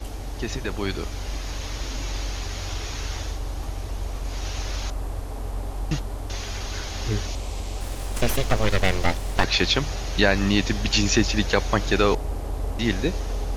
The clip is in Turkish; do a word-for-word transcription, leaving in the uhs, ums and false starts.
Kesinlikle buydu. Kesinlikle buydu benim de bakış açım. Yani niyetim bir cinsiyetçilik yapmak ya da değildi.